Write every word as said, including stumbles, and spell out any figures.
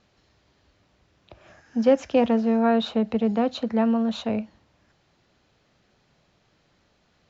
детские развивающие передачи для малышей